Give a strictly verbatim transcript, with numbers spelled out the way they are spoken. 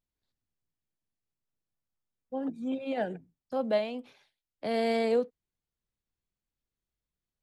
Bom dia, tô bem. É, eu